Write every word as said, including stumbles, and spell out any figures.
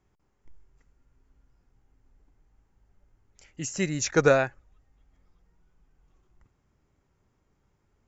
истеричка да